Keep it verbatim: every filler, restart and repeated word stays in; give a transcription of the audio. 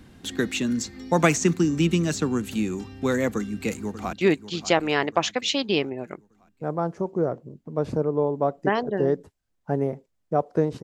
subscriptions, or by simply leaving us a review wherever you get your podcast. Diyor, diyeceğim yani. Başka bir şey diyemiyorum. Ya ben çok uyardım. Başarılı ol, bak, dikkat et. Hani yaptığın